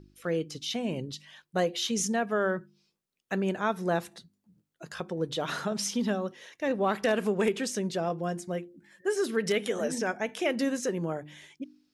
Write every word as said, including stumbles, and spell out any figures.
afraid to change. Like she's never, I mean, I've left a couple of jobs, you know, I walked out of a waitressing job once. I'm like, this is ridiculous. I can't do this anymore.